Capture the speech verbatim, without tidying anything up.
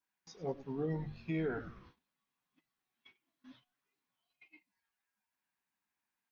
Of room here.